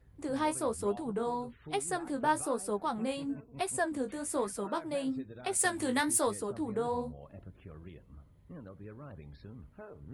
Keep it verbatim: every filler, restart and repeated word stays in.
Thứ hai xổ số Thủ Đô, Exum thứ ba xổ số Quảng Ninh, Exum thứ tư xổ số Bắc Ninh, Exum thứ năm xổ số Thủ Đô.